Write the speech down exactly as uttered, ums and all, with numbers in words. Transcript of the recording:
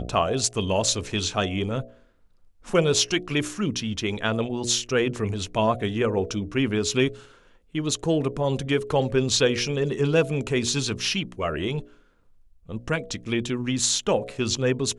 dramatized the loss of his hyena. When a strictly fruit-eating animal strayed from his park a year or two previously, he was called upon to give compensation in eleven cases of sheep worrying, and practically to restock his neighbour's